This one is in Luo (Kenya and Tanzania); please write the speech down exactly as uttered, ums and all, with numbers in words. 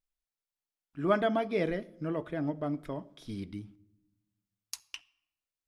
Lwanda Magere nolokre ang'o bang' tho Kidi?